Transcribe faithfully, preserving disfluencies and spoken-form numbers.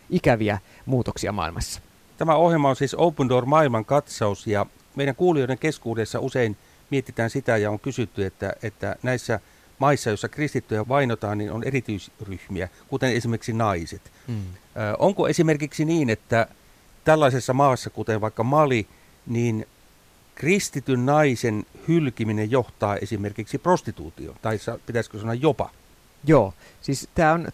ikäviä muutoksia maailmassa. Tämä ohjelma on siis Open Door maailman katsaus ja meidän kuulijoiden keskuudessa usein mietitään sitä ja on kysytty, että, että näissä maissa, joissa kristittyjä vainotaan, niin on erityisryhmiä, kuten esimerkiksi naiset. Mm. Ö, onko esimerkiksi niin, että tällaisessa maassa, kuten vaikka Mali, niin kristityn naisen hylkiminen johtaa esimerkiksi prostituutioon, tai pitäisikö sanoa jopa? Joo, siis tämä on